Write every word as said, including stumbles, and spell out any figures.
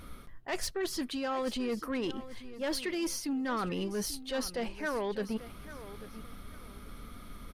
Experts of geology agree. Yesterday's tsunami was just a herald of the